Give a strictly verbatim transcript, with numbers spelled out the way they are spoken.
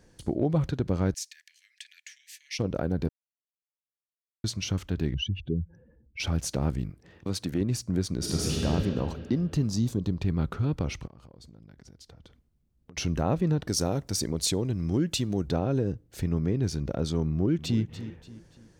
Das beobachtete bereits der berühmte Naturforscher und einer der Wissenschaftler der Geschichte, Charles Darwin. Was die wenigsten wissen, ist, dass sich Darwin auch intensiv mit dem Thema Körpersprache auseinandergesetzt hat. Und schon Darwin hat gesagt, dass Emotionen multimodale Phänomene sind, also multi,